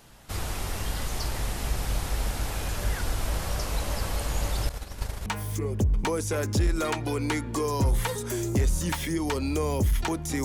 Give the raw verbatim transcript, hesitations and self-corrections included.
Boys are J Lambo ni golf. Yes, if you enough, put it